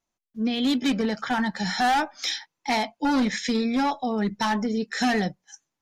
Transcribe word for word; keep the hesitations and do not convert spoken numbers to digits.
Nei libri delle cronache Her è o il figlio o il padre di Caleb.